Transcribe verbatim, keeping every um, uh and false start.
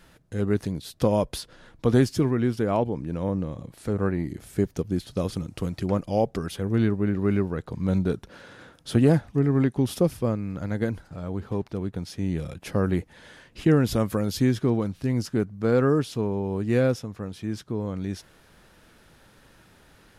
everything stops. But they still released the album, you know, on uh, February fifth of this two thousand twenty-one. Opers, I really, really, really recommend it. So yeah, really, really cool stuff. And, and again, uh, we hope that we can see uh, Charlie here in San Francisco when things get better. So yeah, San Francisco, at least